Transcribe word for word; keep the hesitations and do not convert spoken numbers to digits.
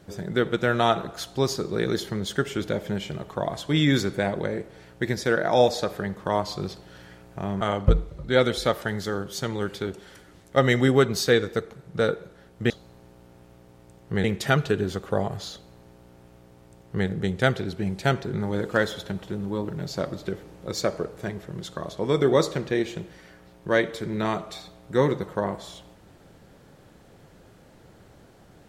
They're, but they're not explicitly, at least from the Scripture's definition, a cross. We use it that way. We consider all suffering crosses. Um, uh, but the other sufferings are similar to, I mean, we wouldn't say that the that being, I mean, being tempted is a cross. I mean, being tempted is being tempted in the way that Christ was tempted in the wilderness. That was diff- a separate thing from his cross. Although there was temptation, right, to not go to the cross.